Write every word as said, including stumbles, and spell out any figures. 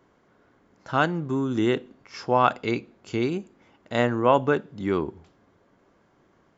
Tan Boo Liat Chua Ek Kay and Robert Yeo